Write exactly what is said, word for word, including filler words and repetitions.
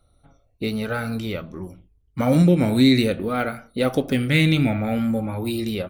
yenye rangi ya bluu. Maumbo mawili ya duara yako pembeni mwa maumbo mawili ya